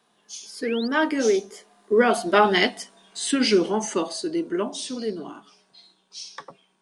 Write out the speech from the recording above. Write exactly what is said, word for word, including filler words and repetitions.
Selon Marguerite Ross Barnett, ce jeu renforce des blancs sur les noirs.